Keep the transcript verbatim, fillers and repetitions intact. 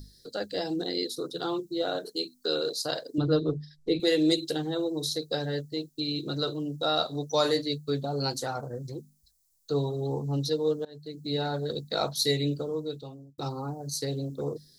पता क्या है, मैं ये सोच रहा हूँ कि यार एक अ, सा- मतलब एक मेरे मित्र हैं, वो मुझसे कह रहे थे कि मतलब उनका वो कॉलेज एक कोई डालना चाह रहे थे। तो हमसे बोल रहे थे कि यार क्या आप शेयरिंग करोगे, तो हमने कहा हाँ यार शेयरिंग तो